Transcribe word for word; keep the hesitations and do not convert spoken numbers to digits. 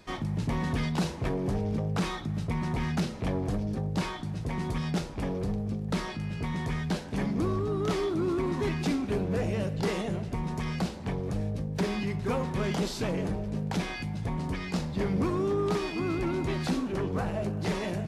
You move it to the right, yeah.